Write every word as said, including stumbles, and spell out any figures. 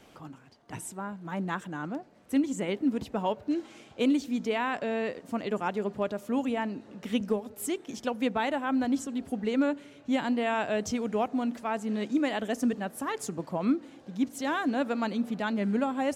Konrad, das war mein Nachname. Ziemlich selten, würde ich behaupten. Ähnlich wie der äh, von Eldoradio-Reporter Florian Gregorzig. Ich glaube, wir beide haben da nicht so die Probleme, hier an der äh, T U Dortmund quasi eine E-Mail-Adresse mit einer Zahl zu bekommen. Die gibt's ja, ne, wenn man irgendwie Daniel Müller heißt.